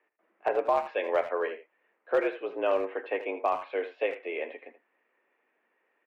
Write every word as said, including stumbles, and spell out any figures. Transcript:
As a boxing referee, Curtis was known for taking boxers' safety into consideration.